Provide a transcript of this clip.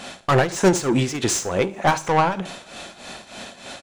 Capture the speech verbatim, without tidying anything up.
"Are knights then so easy to slay?" asked the lad.